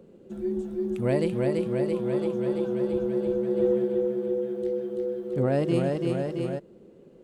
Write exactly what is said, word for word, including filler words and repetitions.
Ready? Ready? Ready? Ready? Ready? Ready? Ready? Ready? Ready? Ready? Ready? Ready?